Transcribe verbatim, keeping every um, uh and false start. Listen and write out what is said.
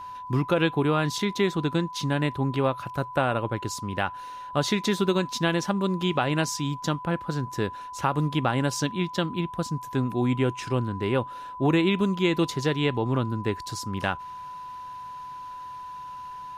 물가를 고려한 실질소득은 지난해 동기와 같았다라고 밝혔습니다. 어, 실질소득은 지난해 삼 분기 마이너스 이 점 팔 퍼센트, 사 분기 마이너스 일 점 일 퍼센트 등 오히려 줄었는데요. 올해 일 분기에도 제자리에 머물렀는데 그쳤습니다.